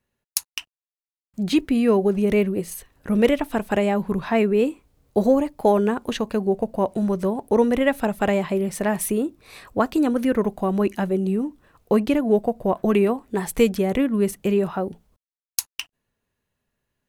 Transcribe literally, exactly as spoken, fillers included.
G P U gũthiĩ Railways. Rũmĩrĩra barabara ya Uhuru Highway, ũhũre kona ũcoke guoko kwa ũmotho, ũrũmĩrĩre barabara ya Haile Selassie, wakinya mũthiũrũrũko wa Moi Avenue, ũingĩre guoko kwa ũrĩo na stage ya Railways ĩrĩ o hau.